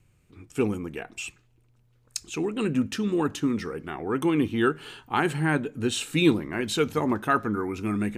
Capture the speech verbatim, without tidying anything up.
fill in the gaps. So we're going to do two more tunes right now. We're going to hear, I've Had This Feeling. I had said Thelma Carpenter was going to make